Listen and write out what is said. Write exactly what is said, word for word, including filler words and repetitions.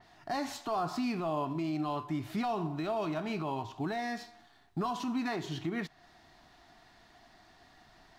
Esto ha sido mi notición de hoy, amigos culés. No os olvidéis suscribirse.